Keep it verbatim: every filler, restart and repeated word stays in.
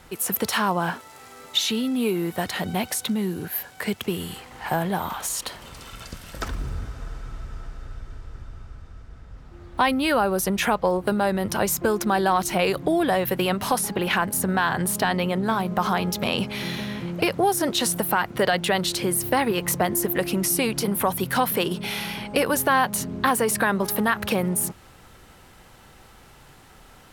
heights of the tower, she knew that her next move could be her last. I knew I was in trouble the moment I spilled my latte all over the impossibly handsome man standing in line behind me. It wasn't just the fact that I drenched his very expensive-looking suit in frothy coffee. It was that, as I scrambled for napkins,